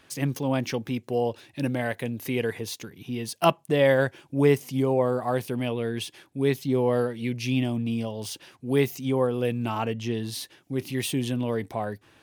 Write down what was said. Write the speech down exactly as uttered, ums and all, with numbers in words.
influential people in American theater history. He is up there with your Arthur Millers, with your Eugene O'Neills, with your Lynn Nottages, with your Susan Laurie Park.